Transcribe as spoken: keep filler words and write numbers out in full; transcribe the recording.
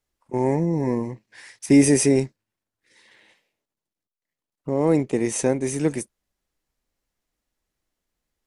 Oh, sí, sí, sí. Oh, interesante. Sí es lo que...